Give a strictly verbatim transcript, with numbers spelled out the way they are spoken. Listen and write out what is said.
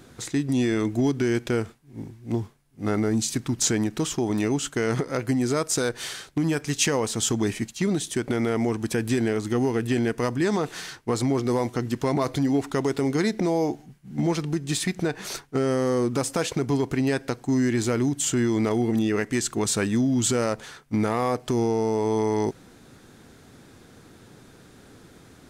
Последние годы это, ну, наверное, институция не то слово, не русская организация, ну, не отличалась особой эффективностью. Это, наверное, может быть отдельный разговор, отдельная проблема. Возможно, вам как дипломату неловко об этом говорить, но, может быть, действительно э, достаточно было принять такую резолюцию на уровне Европейского Союза, НАТО.